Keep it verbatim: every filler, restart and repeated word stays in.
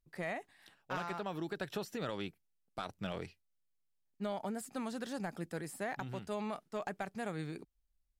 Okay. Ona keď to má v ruke, tak čo s tým robí partnerovi? No, ona si to môže držať na klitorise a mm-hmm. potom to aj partnerovi